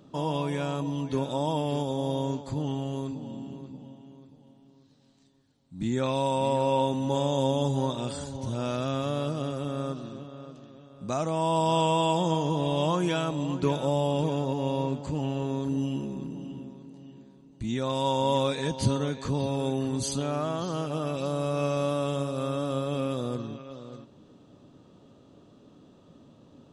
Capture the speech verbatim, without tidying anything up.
آیم دعا کن، بیا ماه و اختر برایم دعا کن، بیا عطر کوثر